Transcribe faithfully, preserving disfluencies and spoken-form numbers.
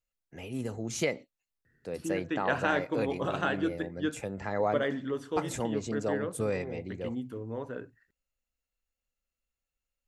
美麗的弧線。對，這一道在二零零一年我們全台灣棒球迷心中最美麗的